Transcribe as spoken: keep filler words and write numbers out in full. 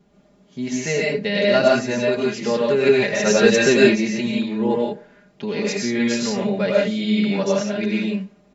He said that last December his daughter had suggested visiting Europe to experience snow, but he was unwilling.